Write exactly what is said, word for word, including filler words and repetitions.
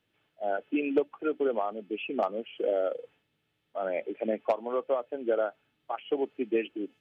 তিন লক্ষের উপরে মানুষ বেশি মানুষ মানে এখানে কর্মরত আছেন, যারা পার্শ্ববর্তী দেশগুলো